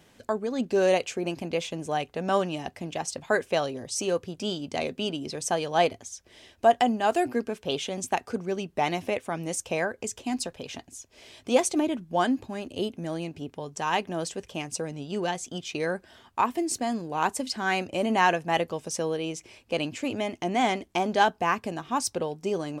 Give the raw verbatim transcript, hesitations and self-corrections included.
are really good at treating conditions like pneumonia, congestive heart failure, C O P D, diabetes, or cellulitis. But another group of patients that could really benefit from this care is cancer patients. The estimated one point eight million people diagnosed with cancer in the U S each year often spend lots of time in and out of medical facilities getting treatment and then end up back in the hospital dealing with